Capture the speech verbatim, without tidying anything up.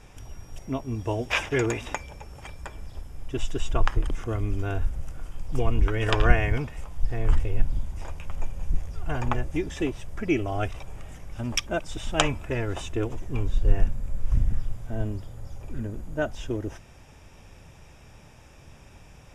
nut and bolt through it just to stop it from uh, wandering around down here. And uh, you can see it's pretty light, and that's the same pair of Stiltons there, and you know that sort of